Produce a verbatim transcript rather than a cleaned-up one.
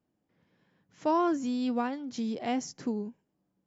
four Z one G S two